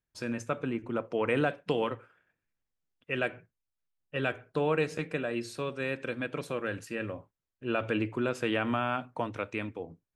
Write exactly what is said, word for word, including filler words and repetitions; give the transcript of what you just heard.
en esta película por el actor. El, ac- el actor ese que la hizo de Tres metros sobre el cielo. La película se llama Contratiempo.